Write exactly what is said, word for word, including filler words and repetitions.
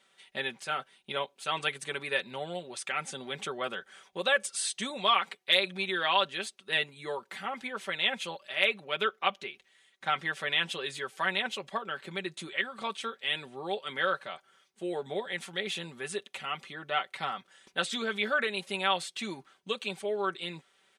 And it uh, you know, sounds like it's going to be that normal Wisconsin winter weather. Well, that's Stu Muck, ag meteorologist, and your Compeer Financial ag weather update. Compeer Financial is your financial partner committed to agriculture and rural America. For more information, visit compeer dot com. Now, Stu, have you heard anything else, too, looking forward in